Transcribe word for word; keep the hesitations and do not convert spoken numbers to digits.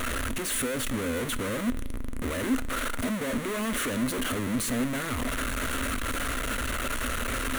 His first words were, "Well, and what do our friends at home say now?"